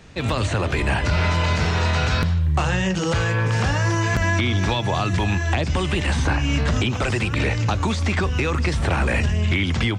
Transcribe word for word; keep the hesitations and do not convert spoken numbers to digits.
È valsa la pena. Il nuovo album Apple Venus, imprevedibile, acustico e orchestrale, il più